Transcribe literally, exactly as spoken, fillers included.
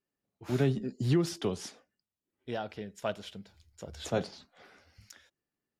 Oder Justus. Ja, okay, zweites stimmt. Zweites. Zweites.